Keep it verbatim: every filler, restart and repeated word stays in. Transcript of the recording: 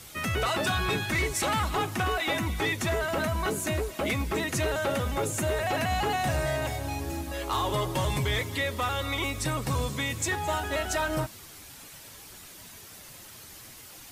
पीछा हटा इंतजाम से इंतजाम से आओ बॉम्बे के बानी जुहू बीच पाए जानू।